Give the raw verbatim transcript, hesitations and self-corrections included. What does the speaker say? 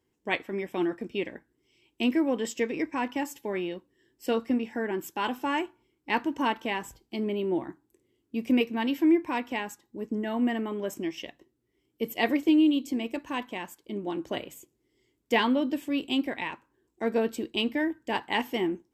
right from your phone or computer. Anchor will distribute your podcast for you so it can be heard on Spotify, Apple Podcast, and many more. You can make money from your podcast with no minimum listenership. It's everything you need to make a podcast in one place. Download the free Anchor app or go to anchor dot f m